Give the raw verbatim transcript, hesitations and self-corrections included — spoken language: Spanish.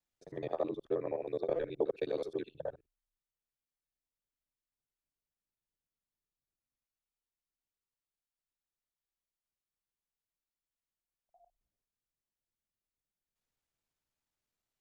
manejar la luz, pero no, no se va a ver ni porque ya las original.